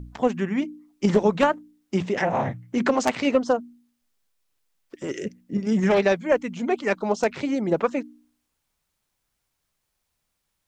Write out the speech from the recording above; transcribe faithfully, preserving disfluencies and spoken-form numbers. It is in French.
proche de lui, il regarde, et il fait... Il commence à crier comme ça. Et, il, genre, il a vu la tête du mec, il a commencé à crier, mais il a pas fait...